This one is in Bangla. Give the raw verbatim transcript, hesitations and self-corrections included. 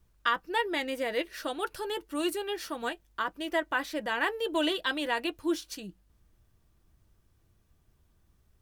আপনার ম্যানেজারের সমর্থনের প্রয়োজনের সময় আপনি তার পাশে দাঁড়াননি বলেই আমি রাগে ফুঁসছি।